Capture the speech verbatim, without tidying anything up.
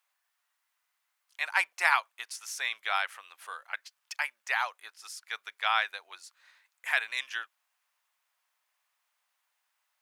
And I doubt it's the same guy from the first. I, I doubt it's the, the guy that was had an injured